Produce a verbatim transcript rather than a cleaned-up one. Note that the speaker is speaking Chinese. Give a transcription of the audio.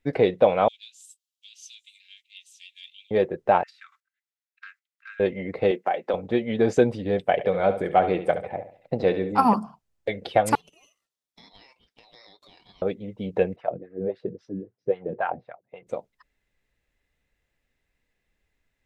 是可以动，然后我就设定它可以随着音乐的大小，它的鱼可以摆动，就鱼的身体可以摆动，然后嘴巴可以张开，看起来就是很强。然后 E D 灯条就是会显示声音的大小那种。